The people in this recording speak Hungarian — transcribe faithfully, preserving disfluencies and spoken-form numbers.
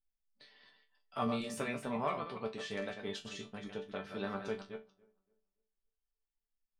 Ami szerintem a hallgatókat is érdekel, és most itt megütötte a fülemet, hogy